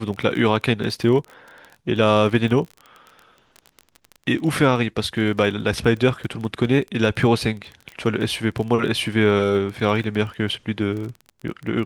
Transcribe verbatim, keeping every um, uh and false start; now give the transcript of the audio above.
donc la Huracan S T O et la Veneno. Et ou Ferrari, parce que bah, la Spider que tout le monde connaît et la Puro cinq. Tu vois, le S U V, pour moi, le S U V euh, Ferrari il est meilleur que celui de le,